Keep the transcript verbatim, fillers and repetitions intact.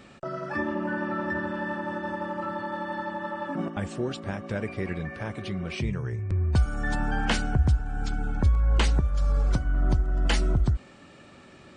iForce Pack dedicated in packaging machinery.